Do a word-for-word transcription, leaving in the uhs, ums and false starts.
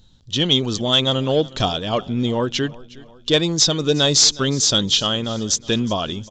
Jimmy was lying on an old cot out in the orchard, getting some of the nice spring sunshine on his thin body.